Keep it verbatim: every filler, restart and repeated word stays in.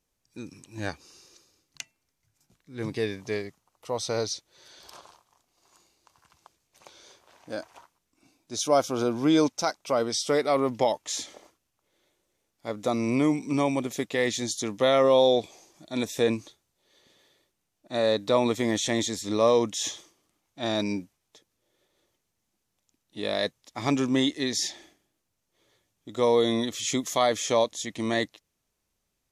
yeah, lubricated the crosshairs. Yeah, this rifle is a real tack driver straight out of the box. I've done no, no modifications to the barrel, anything. Uh, the only thing I changed is the loads, and yeah, at one hundred meters, you're going, if you shoot five shots, you can make